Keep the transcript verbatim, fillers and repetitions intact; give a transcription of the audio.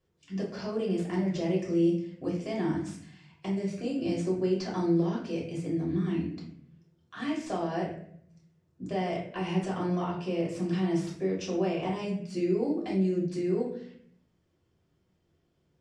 The coding is energetically within us. And the thing is, the way to unlock it is in the mind. I thought that I had to unlock it some kind of spiritual way. And I do, and you do.